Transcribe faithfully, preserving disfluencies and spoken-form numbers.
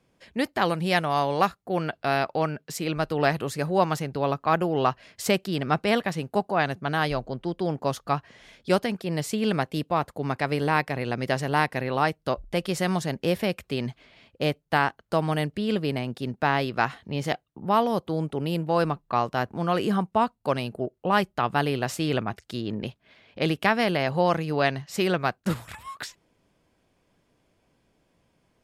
Nyt täällä on hienoa olla, kun ö, on silmätulehdus ja huomasin tuolla kadulla sekin. Mä pelkäsin koko ajan, että mä näen jonkun tutun, koska jotenkin ne silmätipat, kun mä kävin lääkärillä, mitä se lääkäri laittoi, teki semmoisen efektin, että tommonen pilvinenkin päivä, niin se valo tuntui niin voimakkaalta, että mun oli ihan pakko niin kuin laittaa välillä silmät kiinni. Eli kävelee horjuen silmät turvaksi.